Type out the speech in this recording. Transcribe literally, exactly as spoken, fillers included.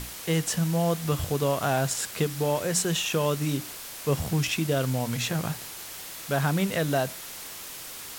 اعتماد به خدا است که باعث شادی و خوشی در ما می شود. به همین علت